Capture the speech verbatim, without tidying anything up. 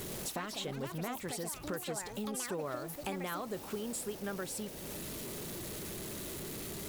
Satisfaction with mattresses purchased in-store. And now the Queen Sleep Number Seat